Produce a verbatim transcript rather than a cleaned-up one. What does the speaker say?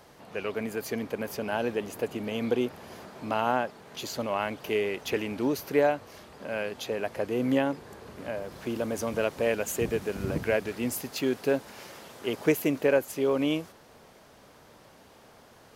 dell'organizzazione internazionale, degli Stati membri, ma ci sono anche, c'è l'industria, eh, c'è l'accademia, eh, qui la Maison de la Paix è la sede del Graduate Institute, e queste interazioni